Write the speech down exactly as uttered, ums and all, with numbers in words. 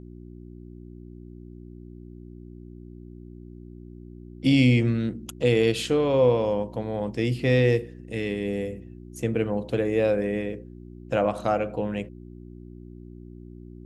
Y mm, eh, yo, como te dije, eh, siempre me gustó la idea de trabajar con un equipo